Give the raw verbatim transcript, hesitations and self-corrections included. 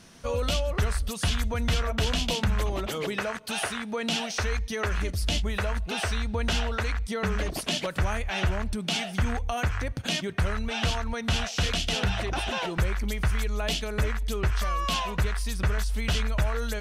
Just to see when you're boom boom roll. We love to see when you shake your hips. We love to see when you lick your lips. But why I want to give you a tip? You turn me on when you shake your tips. You make me feel like a little child who gets his breastfeeding all the